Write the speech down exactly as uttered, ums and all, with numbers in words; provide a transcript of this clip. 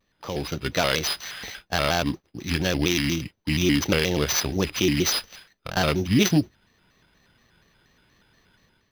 call for the guys. Um, you know, we, we use mailing lists and wikis. Um, using